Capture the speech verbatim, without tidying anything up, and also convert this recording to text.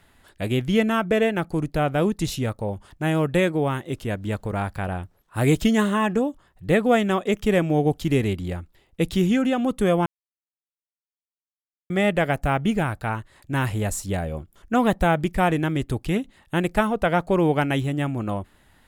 Gagĩthiĩ na mbere na kũruta thauti ciako, nayo ndegwa ĩkĩambia kũrakara. Hagĩkinya handũ, ndegwa ĩno ĩkĩremwo gũkirĩrĩria. Ĩkĩhiũria mũtwe wa menda gatambi gaka na hĩa ciayo. No gatambi karĩ na mĩtũkĩ na nĩkahotaga kũrũga na ihenya mũno.